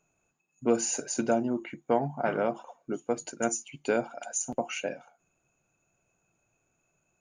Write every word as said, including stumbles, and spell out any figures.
Bosse, ce dernier occupant alors le poste d'instituteur à Saint-Porchaire.